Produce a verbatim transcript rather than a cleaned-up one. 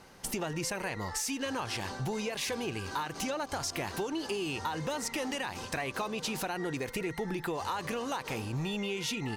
Festival di Sanremo, Sina Noja, Bujar Shamili, Artiola Tosca, Pony e Alban Skanderai. Tra i comici faranno divertire il pubblico Agron Lakay, Nini e Gini,